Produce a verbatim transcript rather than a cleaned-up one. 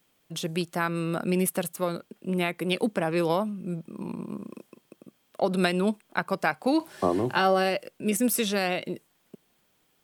že by tam ministerstvo nejak neupravilo odmenu ako takú. Áno. Ale myslím si, že